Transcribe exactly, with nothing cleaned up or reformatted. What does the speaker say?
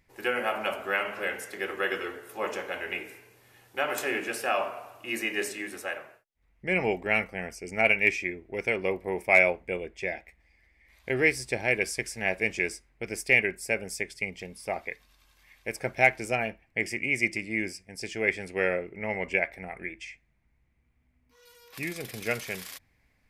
They don't have enough ground clearance to get a regular floor check underneath. Now I'm going to show you just how easy it is to use this item. Minimal ground clearance is not an issue with our low-profile billet jack. It raises to a height of six point five inches with a standard seven sixteenths inch socket. Its compact design makes it easy to use in situations where a normal jack cannot reach. Used in conjunction